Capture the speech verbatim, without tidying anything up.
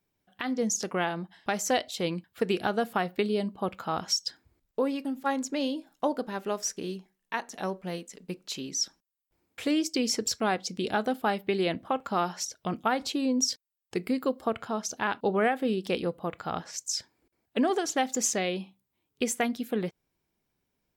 and Instagram by searching for the Other five billion podcast. Or you can find me, Olga Pawlowski, at Lplate Big Cheese. Please do subscribe to the Other five billion podcast on iTunes, the Google Podcast app, or wherever you get your podcasts. And all that's left to say is thank you for listening.